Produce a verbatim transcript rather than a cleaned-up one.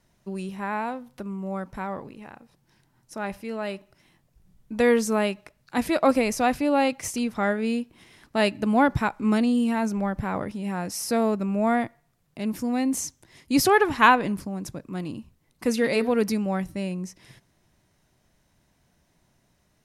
we have, the more power we have. So I feel like there's like, I feel, okay, so I feel like Steve Harvey, like the more po- money he has, more power he has. So the more influence, you sort of have influence with money because you're able to do more things.